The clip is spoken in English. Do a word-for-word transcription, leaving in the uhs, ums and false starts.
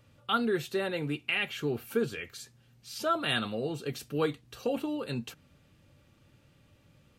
understanding the actual physics, some animals exploit total and